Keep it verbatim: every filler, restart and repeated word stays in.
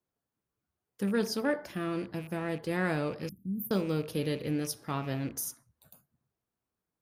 The resort town of Varadero is also located in this province.